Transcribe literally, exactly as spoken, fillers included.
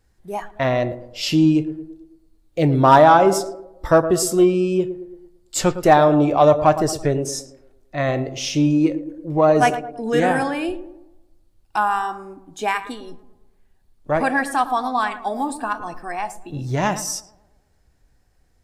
Yeah. And she, in my eyes, purposely took down the other participants, and she was like literally yeah. um Jackie right. put herself on the line, almost got like her ass beat. Yes.